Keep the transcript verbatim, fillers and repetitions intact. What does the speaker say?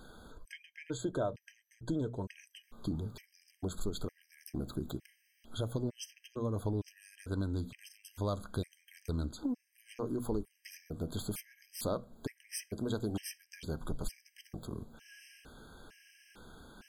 Classificado. Tinha conta. Tinha. Umas pessoas trabalham com a equipe. Já falou. Agora falou diretamente da equipe. Falar de quem? Exatamente. Eu falei. Portanto, esta sabe. Eu também já tenho da época passada.